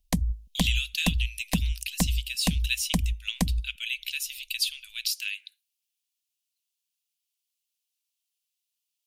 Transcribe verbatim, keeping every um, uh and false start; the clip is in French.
Il est l'auteur d'une des grandes classifications classiques des plantes, appelée classification de Wettstein.